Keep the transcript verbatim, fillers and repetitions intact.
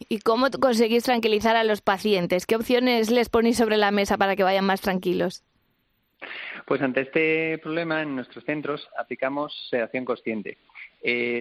¿Y cómo conseguís tranquilizar a los pacientes? ¿Qué opciones les ponéis sobre la mesa para que vayan más tranquilos? Pues ante este problema en nuestros centros aplicamos sedación consciente. Eh,